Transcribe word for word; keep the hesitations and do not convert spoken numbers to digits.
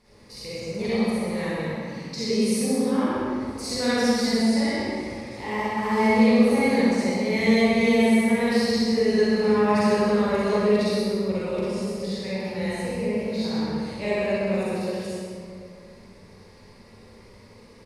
Świetnie, oceniamy. Czyli słucham, trzymam się przestrzeń, ale nie oceniam Cię, nie, nie zastanawiam się, czy Ty dokonałaś, dokonałeś dobrej czy złych kroków, czy jesteś pęknesy, jak mieszamy. Jak tak bardzo